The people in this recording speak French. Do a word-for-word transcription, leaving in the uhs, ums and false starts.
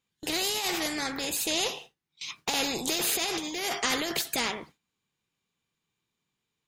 Grièvement blessée, elle décède le à l'hôpital.